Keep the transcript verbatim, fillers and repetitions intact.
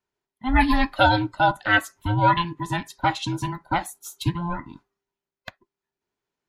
A regular column called Ask the Warden presents questions and requests to the Warden.